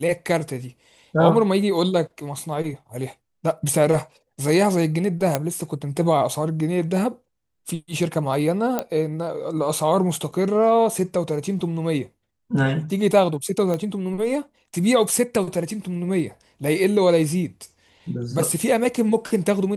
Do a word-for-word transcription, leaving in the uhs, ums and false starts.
اللي هي الكارتة دي، عمره اه. ما يجي يقول لك مصنعية عليها، لا بسعرها. زيها زي الجنيه الذهب، لسه كنت متابع اسعار الجنيه الذهب في شركة معينة ان الاسعار مستقرة ستة وتلاتين تمنمية. ايوه. تيجي تاخده ب ستة وتلاتين تمنمية، تبيعه ب ستة وتلاتين تمنمية، لا يقل ولا يزيد. بس بالظبط. في اماكن ممكن تاخده